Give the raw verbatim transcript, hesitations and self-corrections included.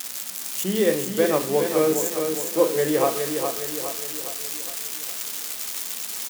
He and his band of workers worked very hard, very hard, very hard, very hard.